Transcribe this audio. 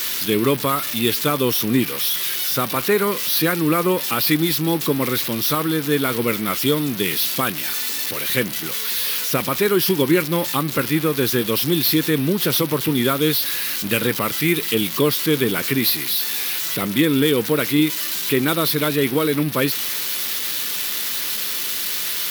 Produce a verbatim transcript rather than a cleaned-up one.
de Europa y Estados Unidos. Zapatero se ha anulado a sí mismo como responsable de la gobernación de España, por ejemplo. Zapatero y su gobierno han perdido desde dos mil siete muchas oportunidades de repartir el coste de la crisis. También leo por aquí que nada será ya igual en un país